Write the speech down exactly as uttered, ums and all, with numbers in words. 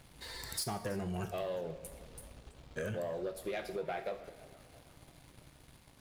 It's not there no more. Oh. Yeah. Well, let's. We have to go back up.